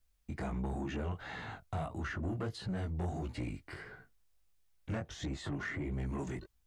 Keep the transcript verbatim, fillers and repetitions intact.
Říkám bohužel a už vůbec ne bohutík. Nepřísluší mi mluvit